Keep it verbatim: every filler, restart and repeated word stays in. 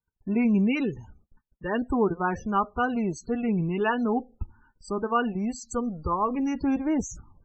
Lyngnild. Den torværsnatta lyste Lyngnild en opp, så det var lyst som dagen i turvis.